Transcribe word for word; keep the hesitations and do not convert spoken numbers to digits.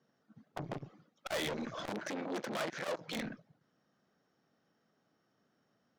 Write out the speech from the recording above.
I am hunting with my falcon.